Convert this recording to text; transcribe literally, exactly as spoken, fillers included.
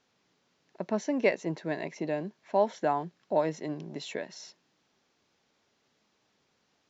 A person gets into an accident falls down or is in distress